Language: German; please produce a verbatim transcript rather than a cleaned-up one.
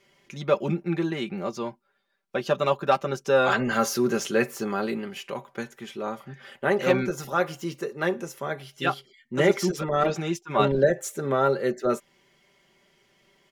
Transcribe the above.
lieber unten gelegen. Also, weil ich habe dann auch gedacht, dann ist der... Wann hast du das letzte Mal in einem Stockbett geschlafen? Nein, komm, ähm, das frage ich dich. Nein, das frage ich dich ja, nächstes Mal. Das nächste Mal. Das letzte Mal etwas...